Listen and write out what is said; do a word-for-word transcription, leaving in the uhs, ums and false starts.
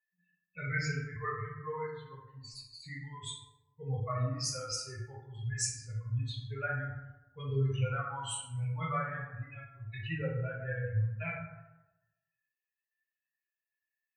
Tal vez el mejor ejemplo es lo que hicimos como país hace pocos meses, a comienzos del año, cuando declaramos una nueva área marina protegida del área de hermandad.